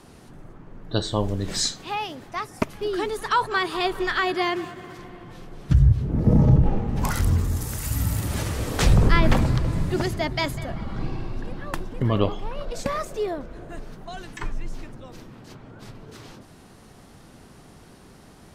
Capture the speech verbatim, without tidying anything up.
Das war wohl nix. Hey, das Vieh. Du könntest auch mal helfen, Aiden. Aiden, du bist der Beste. Immer doch. Ich schwör's dir.